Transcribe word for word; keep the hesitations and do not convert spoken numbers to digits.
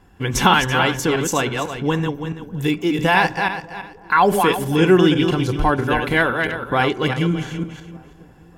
time, right? So yeah, it's like when the when the, the it, that, that outfit literally becomes a part of their character, right? Like you.